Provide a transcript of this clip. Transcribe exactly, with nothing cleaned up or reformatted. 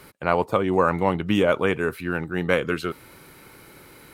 and I will tell you where I'm going to be at later if you're in Green Bay. There's a